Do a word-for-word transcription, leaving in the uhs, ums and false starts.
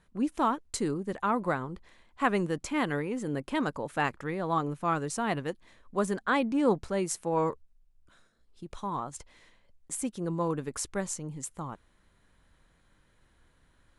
We thought, too, that our ground, having the tanneries and the chemical factory along the farther side of it, was an ideal place for—" He paused, seeking a mode of expressing his thought.